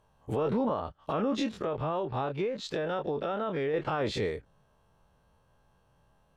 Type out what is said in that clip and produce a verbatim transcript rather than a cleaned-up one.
વધુમાં અનુચિત પ્રભાવ ભાગ્યે જ તેના પોતાના મેળે થાય છે.